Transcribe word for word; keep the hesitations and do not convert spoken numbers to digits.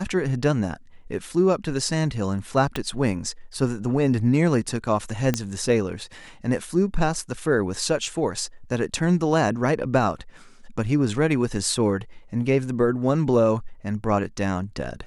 After it had done that, it flew up to the sandhill and flapped its wings, so that the wind nearly took off the heads of the sailors, and it flew past the fir with such force that it turned the lad right about. But he was ready with his sword, and gave the bird one blow, and brought it down dead.